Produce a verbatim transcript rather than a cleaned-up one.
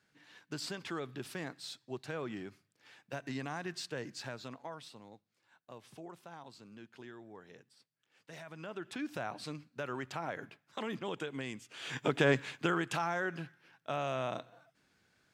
The Center of Defense will tell you that the United States has an arsenal of four thousand nuclear warheads. They have another two thousand that are retired. I don't even know what that means. Okay, they're retired. Uh,